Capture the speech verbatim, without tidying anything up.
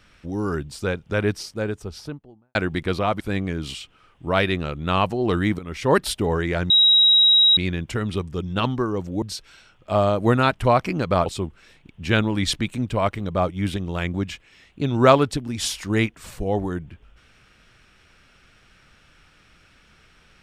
words, that, that, it's, that it's a simple matter, because everything is writing a novel or even a short story. I mean, in terms of the number of words, uh, we're not talking about, also generally speaking, talking about using language in relatively straightforward